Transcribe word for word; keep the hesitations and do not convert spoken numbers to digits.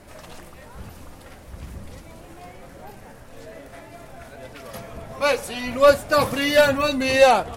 Messi, no está fría, no es mía.